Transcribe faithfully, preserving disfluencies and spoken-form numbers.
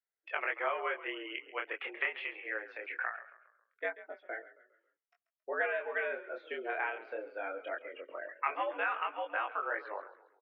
I'm gonna go with the with the convention here inside your car. Yeah, that's fair. We're gonna we're gonna assume that Adam says uh, the Dark Angel player. I'm holding out. I'm holding out for Grayzor.